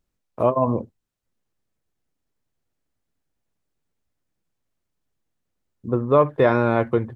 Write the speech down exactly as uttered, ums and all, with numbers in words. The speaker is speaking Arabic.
اه بالظبط، يعني انا كنت